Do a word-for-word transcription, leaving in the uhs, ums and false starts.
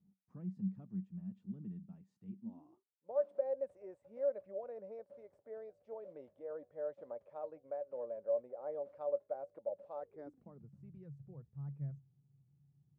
Price and coverage match limited by state law. March Madness is here, and if you want to enhance the experience, join me, Gary Parrish, and my colleague Matt Norlander on the Eye on College Basketball podcast, part of the C B S Sports Podcast